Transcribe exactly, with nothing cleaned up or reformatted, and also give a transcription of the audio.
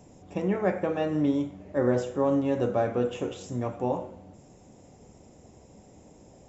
can you recommend me a restaurant near The Bible Church Singapore